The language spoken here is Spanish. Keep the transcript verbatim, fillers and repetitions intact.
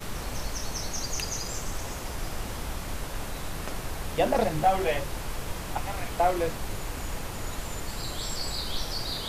Y anda rentable. Anda rentable.